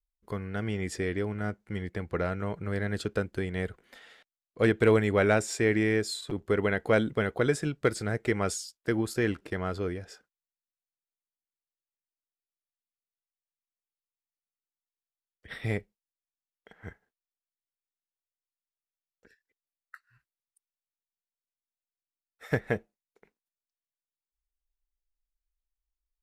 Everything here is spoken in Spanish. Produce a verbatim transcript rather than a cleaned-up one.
con una miniserie o una mini temporada no, no hubieran hecho tanto dinero. Oye, pero bueno, igual la serie es súper buena. ¿Cuál, bueno, ¿cuál es el personaje que más te gusta y el que más odias?